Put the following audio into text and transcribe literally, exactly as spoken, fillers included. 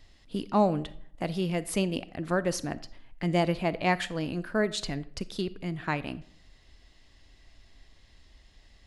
He owned that he had seen the advertisement and that it had actually encouraged him to keep in hiding.